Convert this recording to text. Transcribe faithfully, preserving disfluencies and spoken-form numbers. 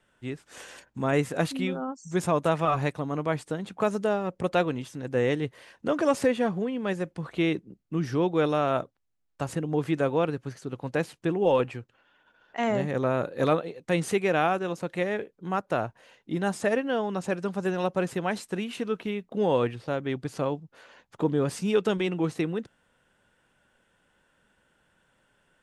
disso. Mas acho que o Nossa. pessoal tava reclamando bastante por causa da protagonista, né, da Ellie. Não que ela seja ruim, mas é porque no jogo ela tá sendo movida agora, depois que tudo acontece, pelo ódio, né? É. Ela, ela tá encegueirada, ela só quer matar. E na série não, na série estão fazendo ela parecer mais triste do que com ódio, sabe? E o pessoal ficou meio assim. Eu também não gostei muito